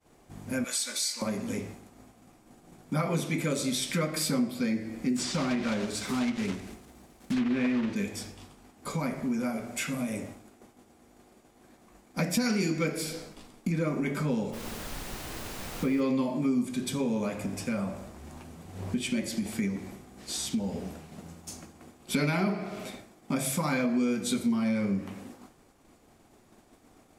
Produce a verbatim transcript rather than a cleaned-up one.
ever so slightly. That was because you struck something inside I was hiding. You nailed it, quite without trying. I tell you, but you don't recall. For you're not moved at all, I can tell, which makes me feel small. So now, I fire words of my own.